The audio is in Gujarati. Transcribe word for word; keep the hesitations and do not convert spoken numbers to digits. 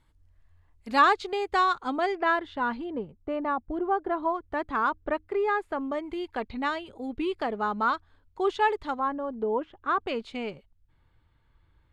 રાજનેતા અમલદારશાહીને તેના પૂર્વગ્રહો તથા પ્રક્રિયા સંબંધી કઠણાઈ ઊભી કરવામાં કુશળ થવાનો દોષ આપે છે.